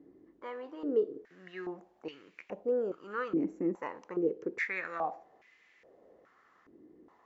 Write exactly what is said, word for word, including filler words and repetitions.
that really made you think? I think, you know, in the sense that when they portray a lot of